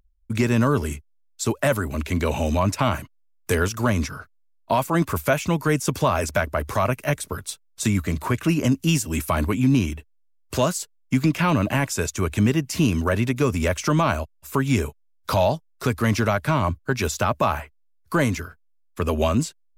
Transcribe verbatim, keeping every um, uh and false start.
Get in early so everyone can go home on time. There's Grainger, offering professional-grade supplies backed by product experts so you can quickly and easily find what you need. Plus, you can count on access to a committed team ready to go the extra mile for you. Call, click Grainger dot com, or just stop by. Grainger, for the ones